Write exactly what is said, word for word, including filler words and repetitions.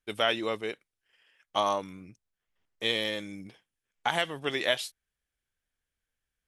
the value of it. Um, and I haven't really asked